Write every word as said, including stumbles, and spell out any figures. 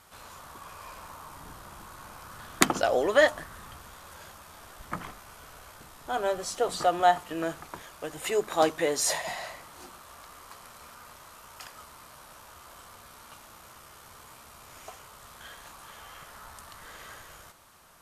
Is that all of it? Oh no, there's still some left in the where the fuel pipe is.